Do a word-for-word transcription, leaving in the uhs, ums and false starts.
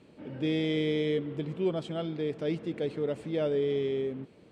de, del Instituto Nacional de Estadística y Geografía de